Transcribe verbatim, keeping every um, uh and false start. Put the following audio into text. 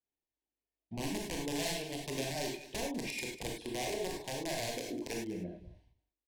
Мої повноваження полягають в тому, щоб працювала Верховна Рада України.